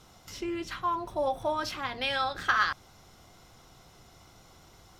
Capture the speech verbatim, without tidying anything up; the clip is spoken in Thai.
ชื่อช่องโคโค่ชาแนลค่ะ